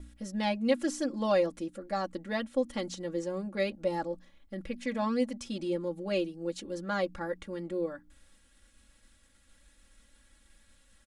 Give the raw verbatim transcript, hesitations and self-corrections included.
His magnificent loyalty forgot the dreadful tension of his own great battle and pictured only the tedium of waiting which it was my part to endure.